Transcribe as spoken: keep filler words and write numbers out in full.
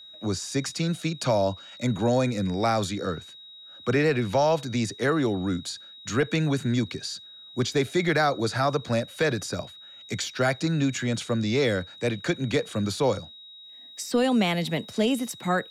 was sixteen feet tall and growing in lousy earth. But it had evolved these aerial roots dripping with mucus, which they figured out was how the plant fed itself, extracting nutrients from the air that it couldn't get from the soil. Soil management plays its part